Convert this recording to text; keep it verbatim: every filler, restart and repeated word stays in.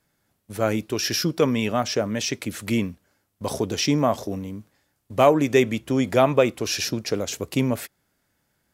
וההתאוששות המהירה שהמשק הפגין בחודשים האחרונים, באו לידי ביטוי גם בהתאוששות של השווקים הפיזיים.